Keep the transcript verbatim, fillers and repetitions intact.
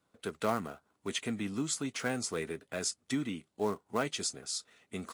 of dharma, which can be loosely translated as duty or righteousness, includes